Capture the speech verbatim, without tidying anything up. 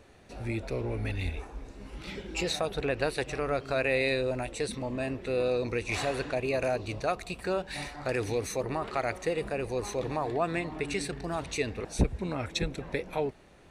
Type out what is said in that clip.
viitorul omenirii. Ce sfaturi le dați acelora care în acest moment îmbrățișează cariera didactică, care vor forma caractere, care vor forma oameni? Pe ce să pună accentul? Să pună accentul pe